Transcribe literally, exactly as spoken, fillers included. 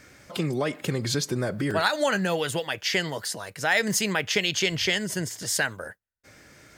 fucking light can exist in that beard? What I want to know is what my chin looks like, because I haven't seen my chinny chin chin since December.